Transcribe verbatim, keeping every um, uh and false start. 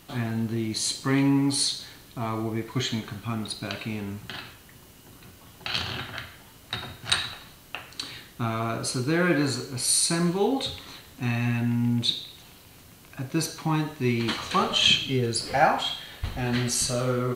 and the springs uh, will be pushing the components back in. Uh, so there it is assembled, and at this point the clutch is out, and so